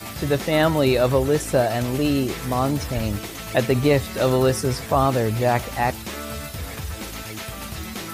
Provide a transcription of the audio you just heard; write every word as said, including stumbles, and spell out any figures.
to the family of Alyssa and Lee Montaigne at the gift of Alyssa's father, Jack Atkins.